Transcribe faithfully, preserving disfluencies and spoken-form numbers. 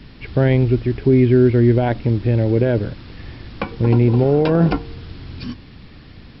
springs with your tweezers or your vacuum pen or whatever. When you need more,